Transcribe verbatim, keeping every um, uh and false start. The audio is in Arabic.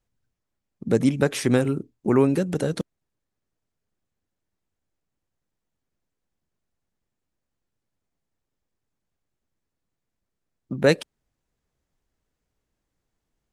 بديل باك شمال، والوينجات بتاعتهم. باك